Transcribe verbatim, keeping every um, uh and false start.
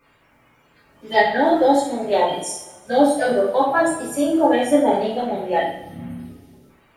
Ganó dos mundiales, dos Eurocopas y cinco veces la Liga Mundial.